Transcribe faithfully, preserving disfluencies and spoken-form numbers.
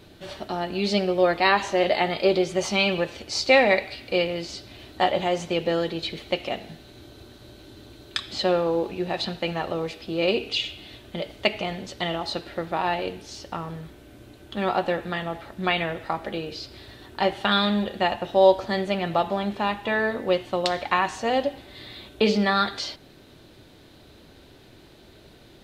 uh, using the lauric acid, and it is the same with stearic, is that it has the ability to thicken. So you have something that lowers pH, and it thickens, and it also provides um, you know, other minor, minor properties. I've found that the whole cleansing and bubbling factor with the lauric acid is not